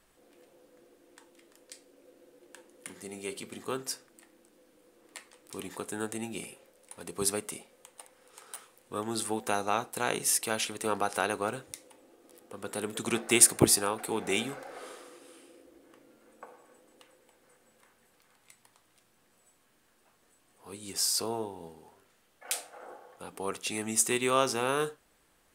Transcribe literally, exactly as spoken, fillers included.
Não tem ninguém aqui por enquanto? Por enquanto não tem ninguém, mas depois vai ter. Vamos voltar lá atrás, que eu acho que vai ter uma batalha agora. Uma batalha muito grotesca, por sinal, que eu odeio. Olha só. A portinha misteriosa.